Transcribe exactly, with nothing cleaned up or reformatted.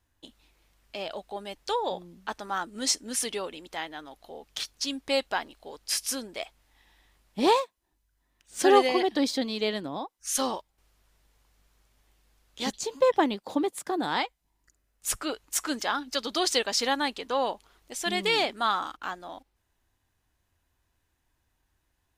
えーお米と、うん、あとまあ蒸す、蒸す料理みたいなのをこうキッチンペーパーにこう包んで、えそれを米と一緒に入れるの？そう。キッチンペーパーに米つかない？つく、つくんじゃん。ちょっとどうしてるか知らないけど、でそれで、うん、まあ、あの、